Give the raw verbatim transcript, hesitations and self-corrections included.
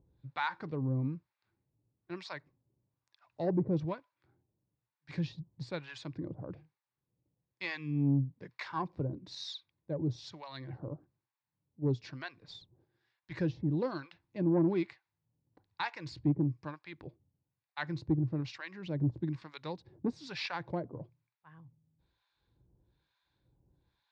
back of the room. And I'm just like, all because what? Because she decided to do something that was hard. And the confidence that was swelling in her was tremendous. Because she learned in one week, I can speak in front of people. I can speak in front of strangers. I can speak in front of adults. This is a shy, quiet girl. Wow.